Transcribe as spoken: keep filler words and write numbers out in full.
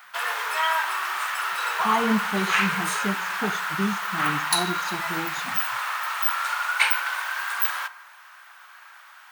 High inflation has since pushed these coins out of circulation.